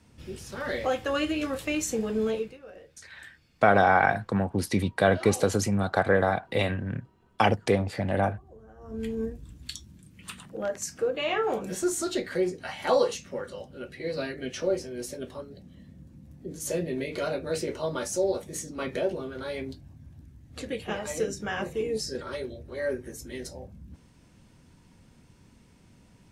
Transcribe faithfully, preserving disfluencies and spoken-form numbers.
I'm sorry. Like the way that you were facing wouldn't let you do it. Para como justificar que estás haciendo una carrera en arte en general. Um, let's go down. This is such a crazy, a hellish portal. It appears I have no choice and descend upon, descend and may God have mercy upon my soul if this is my bedlam and I am to be cast as Matthews. And I will wear this mantle.